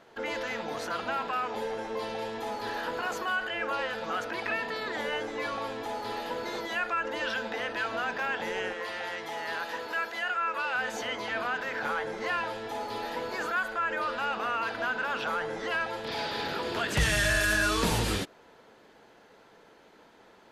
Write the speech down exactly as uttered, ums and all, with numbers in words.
Битый мусор на полу рассматривает нас прикрытый ленью, и неподвижен пепел на колене до первого осеннего дыхания, из растворенного окна дрожания по телу.